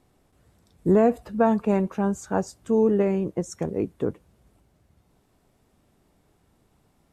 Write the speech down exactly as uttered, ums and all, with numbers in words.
Left bank entrance has two lane escalator.